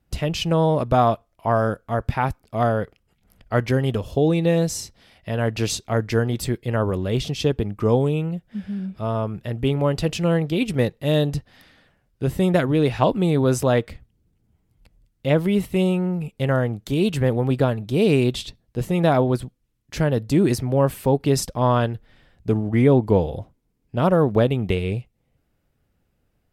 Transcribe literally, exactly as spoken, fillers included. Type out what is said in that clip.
intentional about our our path, our our journey to holiness, and our just our journey to in our relationship and growing, mm-hmm. um, and being more intentional in our engagement. And the thing that really helped me was like everything in our engagement, when we got engaged, the thing that I was trying to do is more focused on the real goal, not our wedding day,